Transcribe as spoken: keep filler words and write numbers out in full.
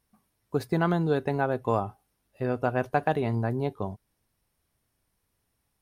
Kuestionamendu etengabekoa edota gertakarien gaineko?